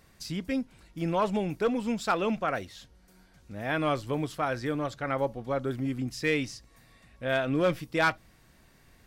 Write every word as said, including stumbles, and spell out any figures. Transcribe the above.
participem e nós montamos um salão para isso. Né? Nós vamos fazer o nosso Carnaval Popular dois mil e vinte e seis uh, no Anfiteatro